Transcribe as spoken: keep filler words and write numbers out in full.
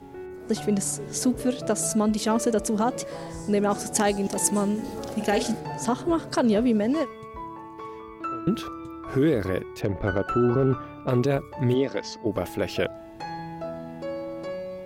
Ich finde es super, dass man die Chance dazu hat und eben auch zu zeigen, dass man die gleichen Sachen machen kann, ja, wie Männer. Und höhere Temperaturen an der Meeresoberfläche.